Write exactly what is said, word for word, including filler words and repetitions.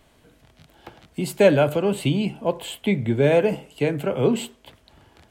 I stedet for å si at styggværet kommer fra øst,